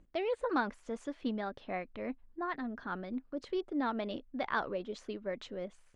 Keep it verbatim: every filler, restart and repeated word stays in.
There is amongst us a female character, not uncommon, which we denominate the outrageously virtuous.